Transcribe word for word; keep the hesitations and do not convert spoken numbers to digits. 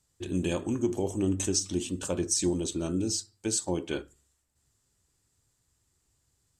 in der ungebrochenen christlichen Tradition des Landes bis heute.